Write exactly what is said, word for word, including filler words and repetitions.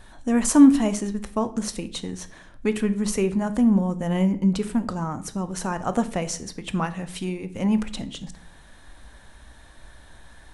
There are some faces with faultless features which would receive nothing more than an indifferent glance, while beside other faces which might have few, if any, pretensions.